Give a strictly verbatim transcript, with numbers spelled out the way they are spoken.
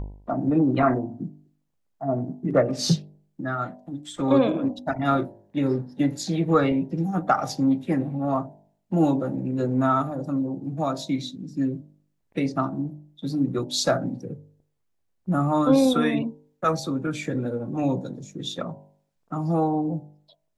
像跟你一样的嗯遇在一起。那你说如果你想要有有机会跟他打成一片的话，墨尔本人啊，还有他们的文化气息是非常就是友善的。然后所以当时我就选了墨尔本的学校，然后